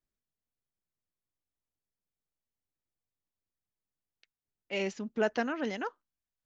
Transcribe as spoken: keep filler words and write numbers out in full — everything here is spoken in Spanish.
¿Es un plátano relleno?